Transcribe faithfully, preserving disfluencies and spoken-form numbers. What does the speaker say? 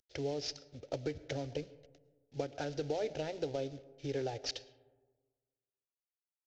It was a bit daunting, but as the boy drank the wine, he relaxed.